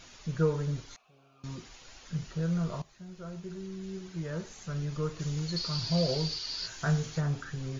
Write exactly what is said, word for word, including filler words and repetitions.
going to internal options, I believe, yes, and you go to music on hold, and you can create